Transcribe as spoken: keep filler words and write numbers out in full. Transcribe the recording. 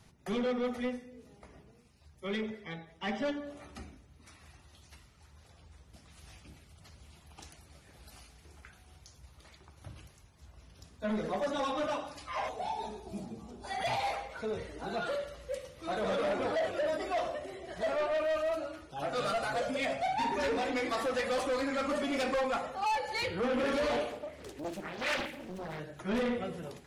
Roll on one, please. Rolling and action. चलो वापस आओ वापस आओ चलो आजा हटो हटो हटो हटो ज़्यादा ताकत नहीं है तुम्हारी मेरी मसल से क्रॉस करोगे तो मैं कुछ भी नहीं कर पाऊंगा